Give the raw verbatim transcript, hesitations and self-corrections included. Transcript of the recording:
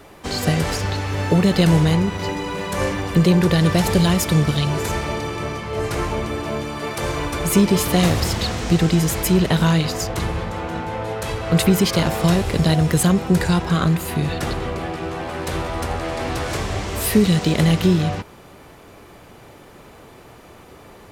selbst oder der Moment, in dem du deine beste Leistung bringst. Sieh dich selbst, wie du dieses Ziel erreichst und wie sich der Erfolg in deinem gesamten Körper anfühlt. Fühle die Energie.